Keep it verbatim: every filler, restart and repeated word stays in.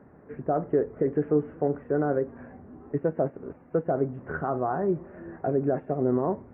plus tard que quelque chose fonctionne avec, et ça, ça, ça c'est avec du travail, avec de l'acharnement,